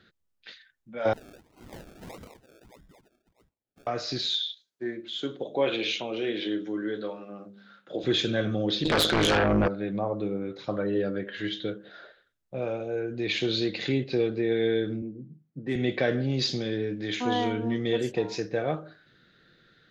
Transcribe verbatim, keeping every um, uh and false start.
Bah, bah, c'est c'est ce pourquoi j'ai changé et j'ai évolué dans, professionnellement aussi, parce que j'en avais marre de travailler avec juste euh, des choses écrites, des, des mécanismes et des choses Ouais, je numériques, vois. et cetera.